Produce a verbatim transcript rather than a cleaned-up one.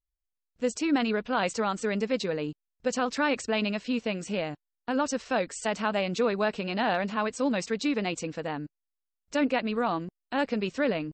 There's too many replies to answer individually, but I'll try explaining a few things here. A lot of folks said how they enjoy working in U R and how it's almost rejuvenating for them. Don't get me wrong, U R can be thrilling,